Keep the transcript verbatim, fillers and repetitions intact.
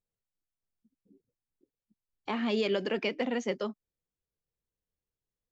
Ajá, y el otro que te recetó.